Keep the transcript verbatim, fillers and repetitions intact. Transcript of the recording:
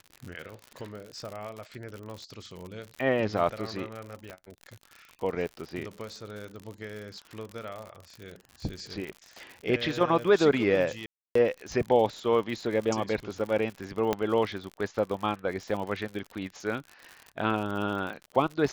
Vero, come sarà la fine del nostro sole, Eh, esatto, diventerà una sì, nana bianca. corretto, sì, Dopo essere, dopo che esploderà, sì, sì, sì. sì. E ci sono Eh, due teorie, psicologia, eh, se posso, visto che abbiamo sì, aperto scusa. questa parentesi proprio veloce su questa domanda che stiamo facendo il quiz. Eh, quando è